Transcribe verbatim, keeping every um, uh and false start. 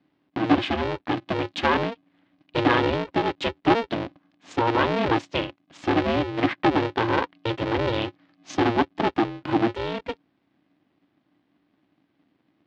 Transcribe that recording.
दर्शनं कर्तुमिच्छामि। इदानीं तु चित्रं तु सामान्यमस्ति, सर्वे दृष्टवन्तः इति मन्ये। सर्वत्र तद् भवतीति